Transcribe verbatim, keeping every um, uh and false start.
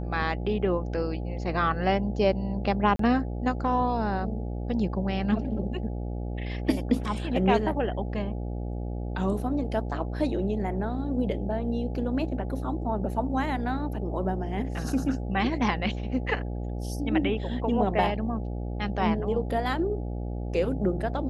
mà đi đường từ Sài Gòn lên trên Cam Ranh á, nó có ờ, có nhiều công an không? Hay là cứ phóng trên Hình cao như là tốc là ok? ừ phóng trên cao tốc, ví dụ như là nó quy định bao nhiêu km thì bà cứ phóng thôi, bà phóng quá nó phạt nguội bà mà. Ờ, má đà này. Nhưng mà đi cũng cũng Nhưng mà ok bà đúng không? An ừ, toàn đúng đi không? ok lắm, kiểu đường cao tốc